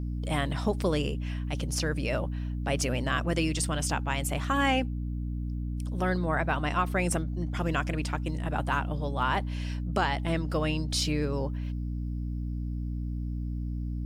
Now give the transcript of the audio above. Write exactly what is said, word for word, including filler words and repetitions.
And hopefully I can serve you by doing that. Whether you just want to stop by and say hi, learn more about my offerings. I'm probably not going to be talking about that a whole lot, but I am going to